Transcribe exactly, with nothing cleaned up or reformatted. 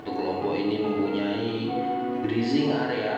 Kelompok ini mempunyai grazing area